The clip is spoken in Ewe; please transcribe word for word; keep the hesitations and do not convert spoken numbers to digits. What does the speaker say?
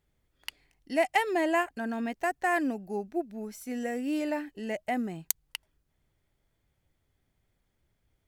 Le eme la, nɔnɔmetata nogo bubu si le ʋi la le eme.